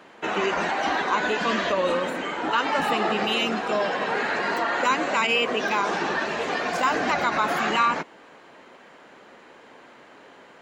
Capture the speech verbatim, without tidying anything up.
Aquí con todos, tanto sentimiento, tanta ética, tanta capacidad.